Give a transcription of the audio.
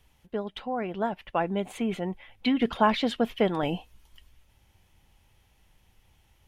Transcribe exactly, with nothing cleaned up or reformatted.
Bill Torrey left by mid-season due to clashes with Finley.